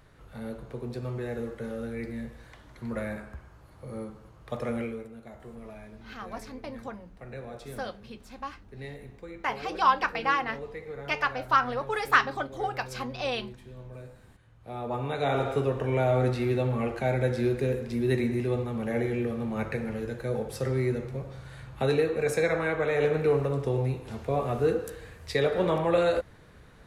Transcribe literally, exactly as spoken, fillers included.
ഇപ്പോൾ കുഞ്ചൻ നമ്പ്യാർ തൊട്ട് അത് കഴിഞ്ഞ് നമ്മുടെ പത്രങ്ങളിൽ വരുന്ന കാർട്ടൂണുകളായാലും പിന്നെ ഇപ്പോൾแต่ถ้าย้อนกลับไปได้นะแกกลับไปฟังเลยว่าผู้โดยสารเป็นคนพูดกับฉันเองവന്ന കാലത്ത് തൊട്ടുള്ള ആ ഒരു ജീവിതം, ആൾക്കാരുടെ ജീവിത ജീവിത രീതിയിൽ വന്ന മലയാളികളിൽ വന്ന മാറ്റങ്ങൾ, ഇതൊക്കെ ഒബ്സർവ് ചെയ്തപ്പോൾ അതിൽ രസകരമായ പല എലമെൻറ്റും ഉണ്ടെന്ന് തോന്നി. അപ്പോൾ അത് ചിലപ്പോൾ നമ്മൾ